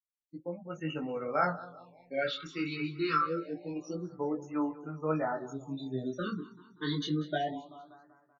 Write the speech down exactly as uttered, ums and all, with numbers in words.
E como você já morou lá, eu acho que seria ideal eu conhecer Lisboa de outros olhares, assim dizendo, sabe? A gente não tá ali.